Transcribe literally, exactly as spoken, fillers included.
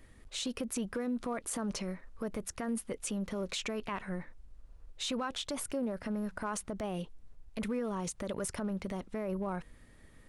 She could see grim Fort Sumter, with its guns that seemed to look straight at her. She watched a schooner coming across the bay, and realized that it was coming to that very wharf.